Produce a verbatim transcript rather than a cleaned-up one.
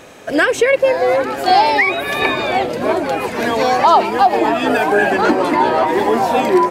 No, sure came from. Oh, oh.